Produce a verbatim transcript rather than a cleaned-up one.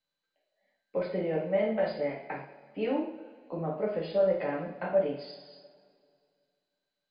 Posteriorment va ser actiu com a professor de cant a París.